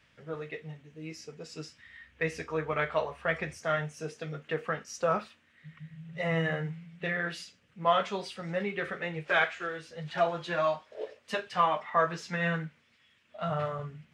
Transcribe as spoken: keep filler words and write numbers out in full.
really getting into these. So this is basically what I call a Frankenstein system of different stuff. And there's modules from many different manufacturers: IntelliGel, Tip Top, Harvestman, um,